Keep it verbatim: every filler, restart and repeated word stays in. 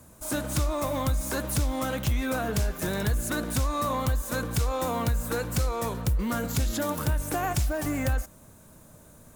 نصف تو نصف تو من کی بلده نصف تو نصف تو نصف تو من چشم خسته است ولی از